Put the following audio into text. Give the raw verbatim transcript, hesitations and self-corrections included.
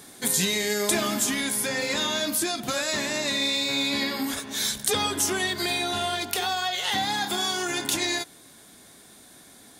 You. Don't you say I'm to blame. Don't treat me like I am.